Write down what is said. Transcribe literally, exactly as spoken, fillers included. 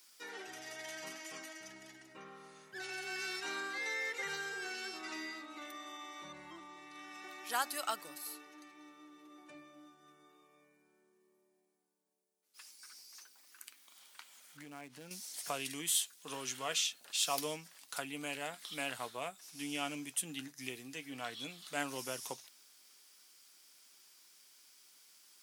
Radyo Agos. Günaydın, Pariluis, Rojbaş, Shalom, Kalimera, merhaba. Dünyanın bütün dillerinde günaydın. Ben Robert Kopp.